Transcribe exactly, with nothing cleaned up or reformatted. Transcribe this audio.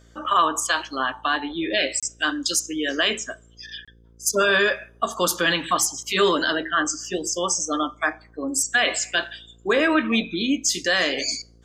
powered satellite by the U S um, just a year later. So, of course, burning fossil fuel and other kinds of fuel sources are not practical in space. But where would we be today